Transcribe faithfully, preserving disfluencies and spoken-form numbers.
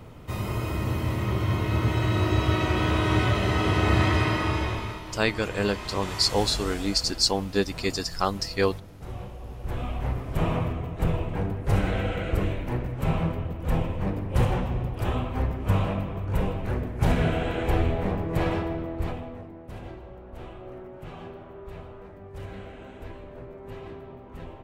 Tiger Electronics also released its own dedicated handheld